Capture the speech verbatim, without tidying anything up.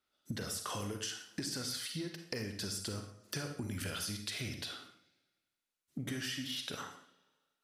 Das College ist das viertälteste der Universität. Geschichte.